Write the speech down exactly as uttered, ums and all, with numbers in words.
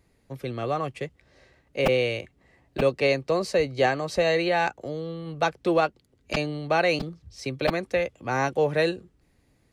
confirmado anoche. Eh, lo que entonces ya no sería un back-to-back en Bahrein, simplemente van a correr